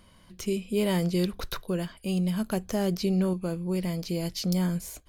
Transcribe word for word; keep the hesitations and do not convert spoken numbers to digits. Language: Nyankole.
Ente y'erangi erikutukura eineho akataagi n'obubabi bw'erangi ya kinyaatsi.